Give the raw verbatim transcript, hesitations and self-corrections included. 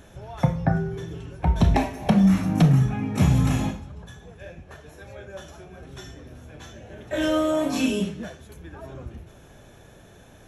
L G.